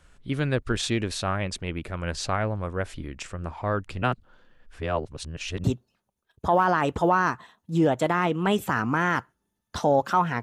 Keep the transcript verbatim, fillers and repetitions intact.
Even the pursuit of science may become an asylum of refuge from the hard cannot fail ผิดเพราะว่าอะไรเพราะว่าเหยื่อจะได้ไม่สามารถโทรเข้าหา